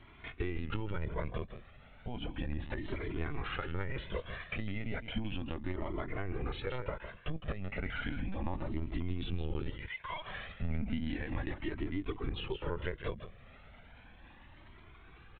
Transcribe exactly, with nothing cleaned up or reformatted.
e il giovane quanto famoso pianista israeliano Shai Maestro, che ieri ha chiuso davvero alla grande una serata tutta in crescendo, no? Dall'intimismo lirico di Maria Pia De Vito con il suo progetto